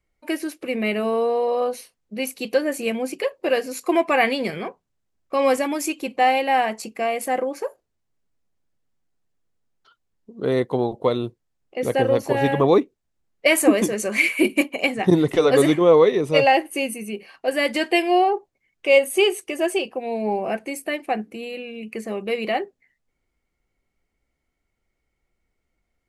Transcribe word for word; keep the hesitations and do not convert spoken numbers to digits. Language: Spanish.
que sus primeros disquitos así de música, pero eso es como para niños, ¿no? Como esa musiquita de la chica esa rusa. Eh, como cuál, la Esta que sacó Sí que me rusa. voy, Eso, eso, eso. Esa. la que O sacó sea, Sí que me voy, de esa. la- sí, sí, sí. O sea, yo tengo que sí, es que es así, como artista infantil que se vuelve viral.